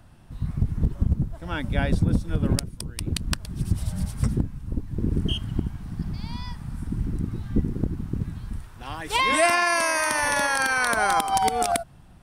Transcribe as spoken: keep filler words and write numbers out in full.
Come on, guys, listen to the referee. Nice. Yeah! yeah!